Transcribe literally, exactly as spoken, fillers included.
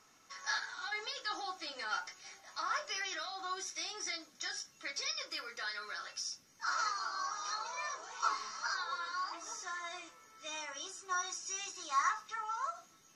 I made the whole thing up. I buried all those things and just pretended they were dino relics. Oh, so there is no Susie after all?